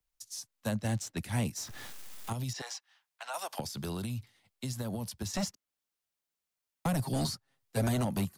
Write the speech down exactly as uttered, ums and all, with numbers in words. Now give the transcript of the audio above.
that that's the case. Avi says another possibility is that what's persistent particles, they may not be